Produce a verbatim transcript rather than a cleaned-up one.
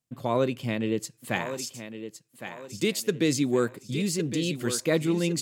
quality candidates fast. Quality candidates fast. Ditch the busy work. Use Indeed for scheduling,